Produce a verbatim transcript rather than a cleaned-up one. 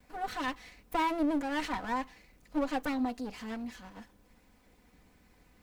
คุณลูกค้าแจ้งนิดนึงก็ได้ค่ะว่าคุณลูกค้าจองมากี่ท่านคะ